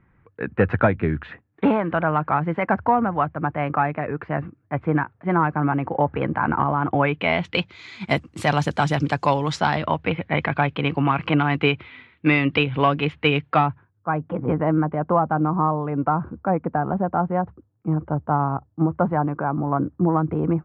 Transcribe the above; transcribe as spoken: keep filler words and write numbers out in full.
teet sä kaiken yksin? En todellakaan. Siis ekat kolme vuotta mä tein kaiken yksin, että siinä, siinä aikana mä niinku opin tämän alan oikeasti. Että sellaiset asiat, mitä koulussa ei opi, eikä kaikki niinku markkinointi, myynti, logistiikka, kaikki siis en mä tiedä, tuotannonhallinta, kaikki tällaiset asiat. Ja tota, mutta tosiaan nykyään mulla on, mulla on tiimi